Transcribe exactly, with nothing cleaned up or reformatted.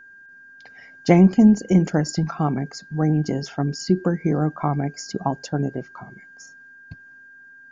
Jenkins' interest in comics ranges from superhero comics to alternative comics.